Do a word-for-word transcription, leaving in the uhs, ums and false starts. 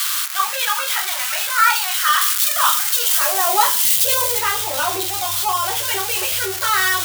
น้องมีน้องมีทำอย่างนั้นไม่ได้ไงคะพี่บอกตั้งกี่ครั้งแล้วว่าเนี่ยมันคือร้านของเราดูโปรโตคอลแล้วทำไมน้องมีไม่ทำตาม